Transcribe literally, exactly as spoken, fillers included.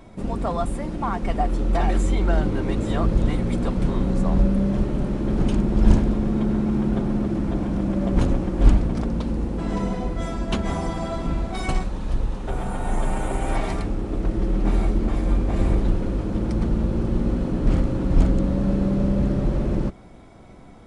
متواصل معك دافيد. Merci Iman, médien, il est huit heures onze.